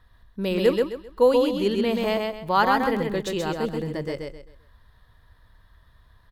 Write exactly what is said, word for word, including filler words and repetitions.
மேலும் கோயி தில் மெ ஹை வாராந்திர நிகழ்ச்சியாக இருந்தது.